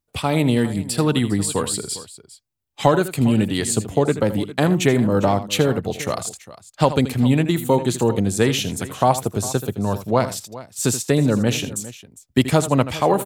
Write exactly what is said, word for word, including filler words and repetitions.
Pioneer Utility Resources. Heart of Community is supported by the M J Murdoch Charitable Trust, helping community-focused organizations across the Pacific Northwest sustain their missions. Because when a powerful